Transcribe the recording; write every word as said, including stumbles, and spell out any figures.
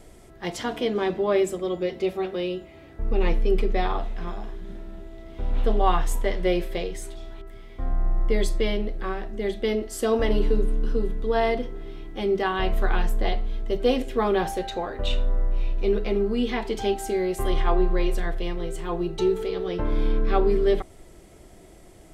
I tuck in my boys a little bit differently when I think about uh, the loss that they faced. There's been uh, there's been so many who've who've bled and died for us that that they've thrown us a torch, and and we have to take seriously how we raise our families, how we do family, how we live.